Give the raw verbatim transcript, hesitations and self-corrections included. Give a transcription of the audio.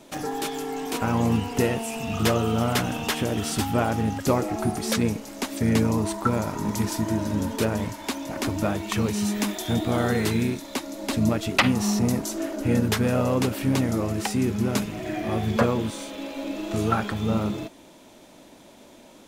I own death's bloodline. Try to survive in the dark, it could be seen. Feel squad, you can see this in the dying. Talk about choices, vampire to eat. Too much of incense. Hear the bell of the funeral, the sea of blood. Overdose, the lack of love.